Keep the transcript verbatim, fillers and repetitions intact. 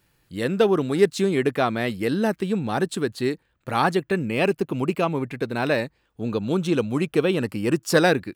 எந்த ஒரு முயற்சியும் எடுக்காம எல்லாத்தையும் மறைச்சு வச்சு பிராஜெக்ட்ட நேரத்துக்கு முடிக்காம விட்டுட்டதுனால உங்க மூஞ்சில முழிக்கவே எனக்கு எரிச்சலா இருக்கு.